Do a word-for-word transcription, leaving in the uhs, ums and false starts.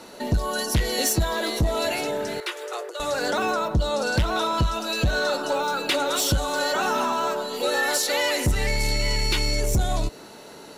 It's not a party. I'll blow it up, blow it up. Look, walk, go, show it off. Yeah, show it.